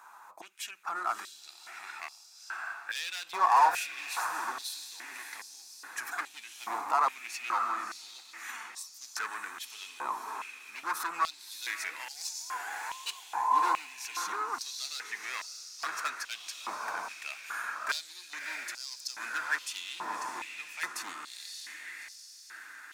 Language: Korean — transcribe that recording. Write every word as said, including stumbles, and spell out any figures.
꽃을 파는 아들. 에라디오 아홉 시 주방 일을 따라 부르시는 어머니를 진짜 보내고 싶어졌네요. 로고송만 기다리세요. 이런 시험도 따라하시고요. 항상 잘 들어갑니다. 대한민국 모든 자영업자분들 화이팅! 화이팅!